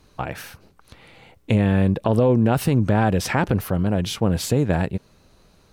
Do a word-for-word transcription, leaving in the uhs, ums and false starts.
life. And although nothing bad has happened from it, I just want to say that